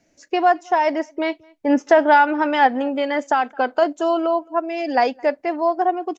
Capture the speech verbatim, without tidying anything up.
उसके बाद शायद इसमें इंस्टाग्राम हमें अर्निंग देना स्टार्ट करता है। जो लोग हमें लाइक करते हैं वो अगर हमें कुछ